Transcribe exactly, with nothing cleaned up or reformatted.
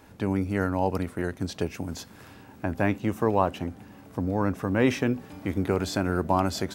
doing here in Albany for your constituents. And thank you for watching. For more information, you can go to Senator Bonasik's